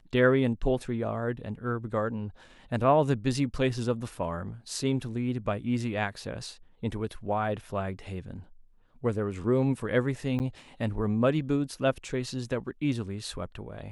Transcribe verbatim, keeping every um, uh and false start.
Dairy and poultry yard and herb garden, and all the busy places of the farm seemed to lead by easy access into its wide flagged haven, where there was room for everything and where muddy boots left traces that were easily swept away.